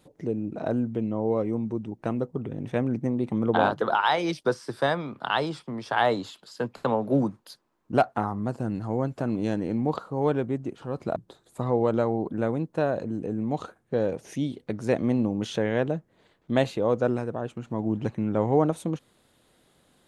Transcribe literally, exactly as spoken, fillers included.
للقلب ان هو ينبض والكلام ده كله، يعني فاهم الاتنين بيكملوا بعض. هتبقى عايش بس فاهم، عايش مش عايش بس انت موجود. لا عامة هو انت يعني المخ هو اللي بيدي اشارات لقلب، فهو لو لو انت ال- المخ فيه اجزاء منه مش شغالة، ماشي اه ده اللي هتبقى عايش مش موجود، لكن لو هو نفسه مش